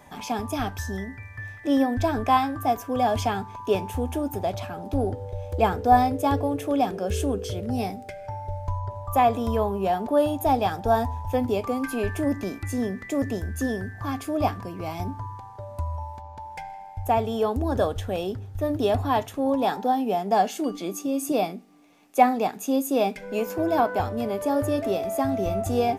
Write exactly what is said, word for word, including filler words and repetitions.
马上架平，利用杖杆在粗料上点出柱子的长度，两端加工出两个竖直面，再利用圆规在两端分别根据柱底径、柱顶径画出两个圆，再利用墨斗锤分别画出两端圆的竖直切线，将两切线与粗料表面的交接点相连接，